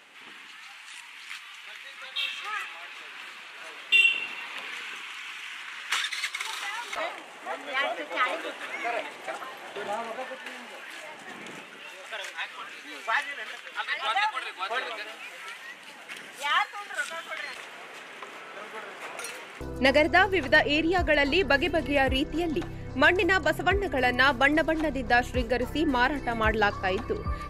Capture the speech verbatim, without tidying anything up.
ನಗರದ ವಿವಿಧ ಏರಿಯಾಗಳಲ್ಲಿ ಬಗೆ ಬಗೆಯ ರೀತಿಯಲ್ಲಿ ಮಣ್ಣಿನ ಬಸವಣ್ಣಗಳನ್ನ ಬಣ್ಣ ಬಣ್ಣದಿಂದ ಶೃಂಗರಿಸಿ ಮಾರಾಟ ಮಾಡಲಾಗ್ತಾ ಇದ್ದು,